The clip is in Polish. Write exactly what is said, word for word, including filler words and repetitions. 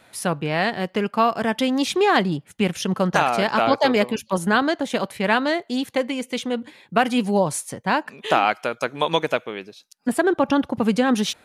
w sobie, tylko raczej nieśmiali w pierwszym kontakcie, tak, a tak, potem to, to... jak już poznamy, to się otwieramy i wtedy jesteśmy bardziej włoscy, tak? Tak, tak, tak, mogę tak powiedzieć. Na samym początku powiedziałam, że